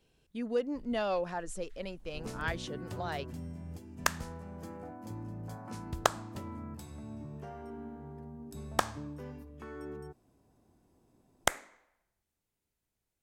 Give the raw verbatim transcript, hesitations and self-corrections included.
You wouldn't know how to say anything I shouldn't like.